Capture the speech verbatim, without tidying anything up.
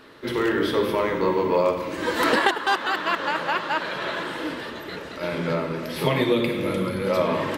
Twitter, you're so funny, blah, blah, blah. and, um, so, funny looking, by the way. That's uh,